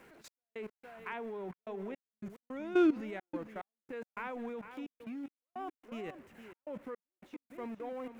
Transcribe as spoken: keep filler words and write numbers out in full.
say, I will go with you through the hour of trial. He says, I will keep you from it. I will prevent you from going